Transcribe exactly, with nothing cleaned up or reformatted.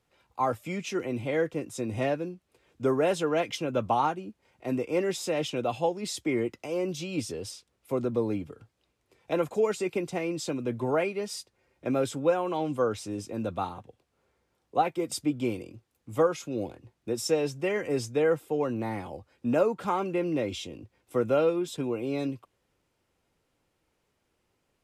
our future inheritance in heaven, the resurrection of the body, and the intercession of the Holy Spirit and Jesus for the believer. And of course, it contains some of the greatest and most well-known verses in the Bible. Like its beginning, verse one, that says, "There is therefore now no condemnation for those who are in